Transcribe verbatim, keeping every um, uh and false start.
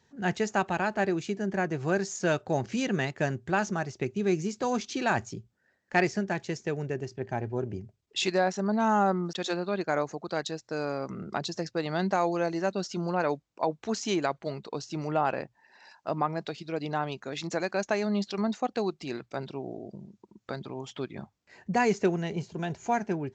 Acest aparat a reușit într-adevăr să confirme că în plasma respectivă există oscilații, care sunt aceste unde despre care vorbim. Și de asemenea, cercetătorii care au făcut acest, acest experiment au realizat o simulare, au, au pus ei la punct o simulare magnetohidrodinamică și înțeleg că ăsta e un instrument foarte util pentru, pentru studiu. Da, este un instrument foarte